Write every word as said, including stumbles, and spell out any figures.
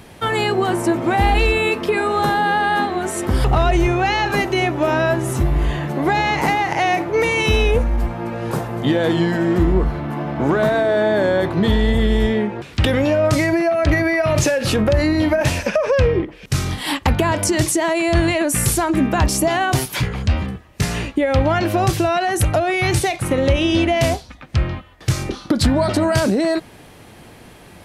It was to break your walls. All you ever did was wreck me. Yeah, you wreck me. Give me your, give me your, give me your attention, baby. I got to tell you a little something about yourself. You're a wonderful, flawless, oh, you're a sexy lady. But you walked around here